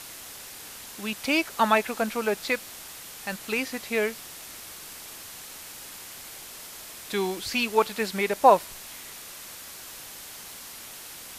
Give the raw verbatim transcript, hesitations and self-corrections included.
we take a microcontroller chip and place it here to see what it is made up of.